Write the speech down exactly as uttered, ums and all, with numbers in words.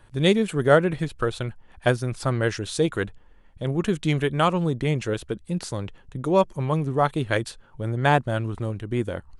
The natives regarded his person as in some measure sacred, and would have deemed it not only dangerous but insolent to go up among the rocky heights when the madman was known to be there.